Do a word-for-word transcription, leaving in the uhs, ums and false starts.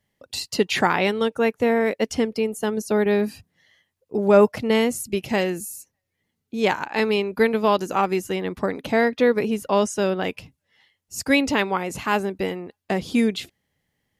to try and look like they're attempting some sort of wokeness because, yeah, I mean, Grindelwald is obviously an important character, but he's also like screen time wise hasn't been a huge.